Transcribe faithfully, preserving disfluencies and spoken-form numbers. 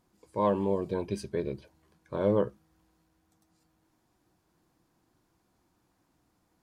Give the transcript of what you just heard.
far more than anticipated, however.